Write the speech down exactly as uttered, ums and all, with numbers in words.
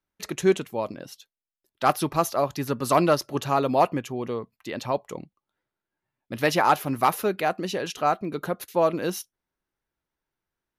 getötet worden ist. Dazu passt auch diese besonders brutale Mordmethode, die Enthauptung. Mit welcher Art von Waffe Gerd Michael Straten geköpft worden ist,